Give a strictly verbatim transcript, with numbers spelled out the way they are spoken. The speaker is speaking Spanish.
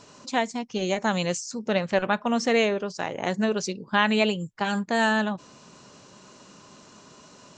Muchacha que ella también es súper enferma con los cerebros, o sea, ella es neurocirujana y a ella le encanta los